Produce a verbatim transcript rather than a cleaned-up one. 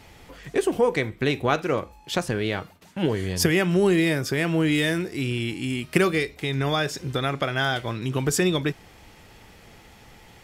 Es un juego que en Play cuatro ya se veía muy bien. Se veía muy bien, se veía muy bien. Y, y creo que, que no va a desentonar para nada con, ni con P C ni con Play.